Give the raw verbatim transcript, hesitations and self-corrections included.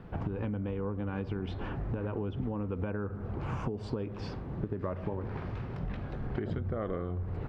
the M M A organizers that that was one of the better full slates that they brought forward. They sent out a